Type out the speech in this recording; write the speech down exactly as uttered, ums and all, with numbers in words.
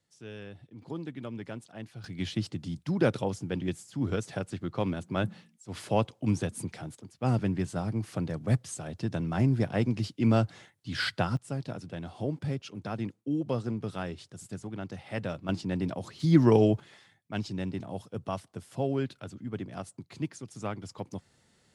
Äh, im Grunde genommen eine ganz einfache Geschichte, die du da draußen, wenn du jetzt zuhörst, herzlich willkommen erstmal, sofort umsetzen kannst. Und zwar, wenn wir sagen von der Webseite, dann meinen wir eigentlich immer die Startseite, also deine Homepage und da den oberen Bereich. Das ist der sogenannte Header. Manche nennen den auch Hero, manche nennen den auch Above the Fold, also über dem ersten Knick sozusagen. Das kommt noch